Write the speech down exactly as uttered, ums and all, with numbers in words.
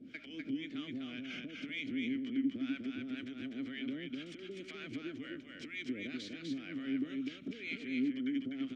Three, three, three, five, five, five, five, five, five, five, five, three, three, five, five,